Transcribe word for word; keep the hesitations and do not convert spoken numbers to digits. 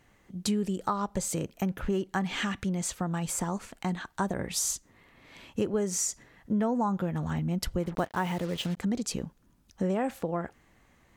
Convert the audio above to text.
do the opposite and create unhappiness for myself and others. It was no longer in alignment with what I had originally committed to. Therefore,